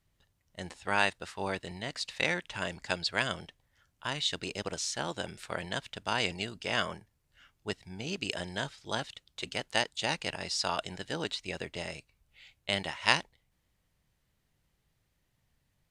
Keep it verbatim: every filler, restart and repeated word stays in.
and thrive before the next fair time comes round, I shall be able to sell them for enough to buy a new gown, with maybe enough left to get that jacket I saw in the village the other day, and a hat